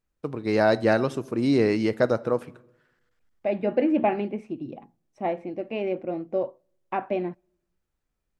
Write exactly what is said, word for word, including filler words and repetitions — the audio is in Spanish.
porque ya, ya lo sufrí eh, y es catastrófico. Pues yo principalmente sí iría, ¿sabes? Siento que de pronto apenas.